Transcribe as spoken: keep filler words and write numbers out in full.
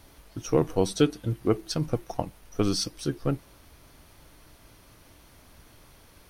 The troll paused it and grabbed some popcorn for the subsequent